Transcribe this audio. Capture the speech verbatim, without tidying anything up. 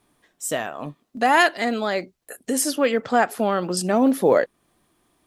So, that and, like, th this is what your platform was known for.